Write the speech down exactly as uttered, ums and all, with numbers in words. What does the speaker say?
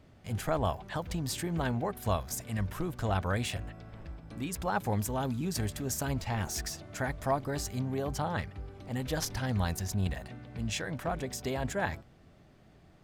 and Trello help teams streamline workflows and improve collaboration. These platforms allow users to assign tasks, track progress in real time, and adjust timelines as needed, ensuring projects stay on track